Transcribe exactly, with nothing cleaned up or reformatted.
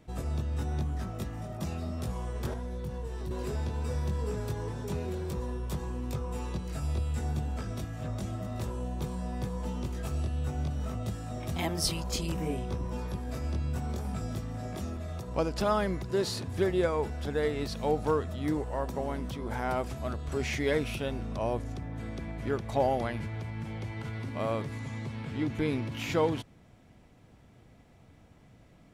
M Z T V. By the time this video today is over, you are going to have an appreciation of your calling, of you being chosen.